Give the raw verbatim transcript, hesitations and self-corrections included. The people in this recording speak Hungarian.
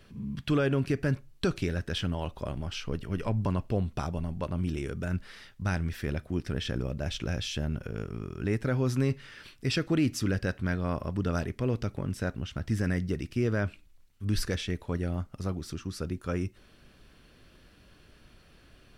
tulajdonképpen tökéletesen alkalmas, hogy, hogy abban a pompában, abban a millióben bármiféle kulturális előadást lehessen ö, létrehozni, és akkor így született meg a, a Budavári Palota koncert, most már tizenegyedik éve, büszkeség, hogy a, az augusztus huszadikai